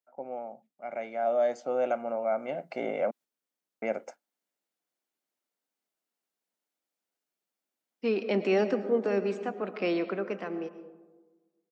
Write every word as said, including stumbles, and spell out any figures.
como arraigado a eso de la monogamia que abierta. Sí, entiendo tu punto de vista porque yo creo que también